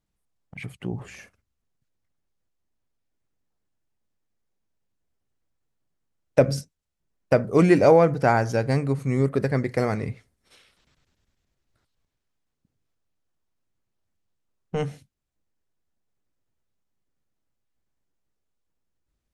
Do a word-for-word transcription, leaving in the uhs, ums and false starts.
ما شفتوش. طب طب قول لي الاول بتاع ذا جانج اوف نيويورك ده كان بيتكلم عن ايه؟ هم.